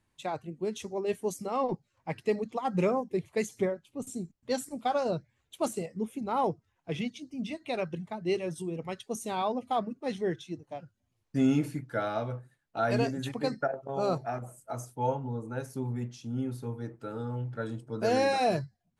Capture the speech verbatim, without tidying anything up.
teatro. Enquanto chegou lá e falou assim, não, aqui tem muito ladrão, tem que ficar esperto. Tipo assim, pensa num cara... Tipo assim, no final, a gente entendia que era brincadeira, era zoeira, mas tipo assim, a aula ficava muito mais divertida, cara. Sim, ficava. Aí Era, eles tipo, que... inventavam ah, as, as fórmulas, né? Sorvetinho, sorvetão, pra gente poder lembrar. é,